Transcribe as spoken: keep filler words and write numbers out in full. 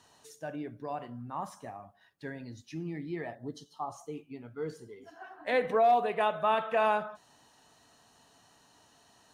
study abroad in Moscow during his junior year at Wichita State University. Hey, bro, they got vodka.